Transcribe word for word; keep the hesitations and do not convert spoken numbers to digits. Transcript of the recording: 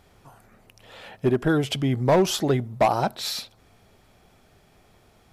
It appears to be mostly bots.